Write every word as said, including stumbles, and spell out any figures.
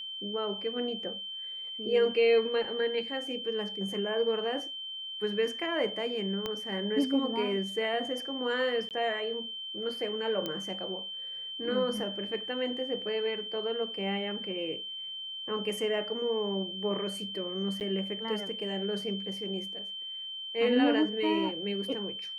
Wow, qué bonito. Y Sí, aunque ma- manejas y pues las pinceladas gordas, pues ves cada detalle, ¿no? O sea, no es es como verdad. que seas, es como, ah, está ahí, un- no sé, una loma, se acabó. No, o sea, Ujú. perfectamente se puede ver todo lo que hay, aunque, aunque se vea como borrosito, no sé, el efecto este Claro. que dan los impresionistas. A Eh, mí la me verdad gusta, me, me gusta eh, mucho.